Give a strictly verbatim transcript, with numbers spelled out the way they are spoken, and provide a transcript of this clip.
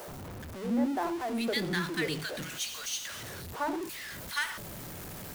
विनता आणि कदरूची गोष्ट फार फार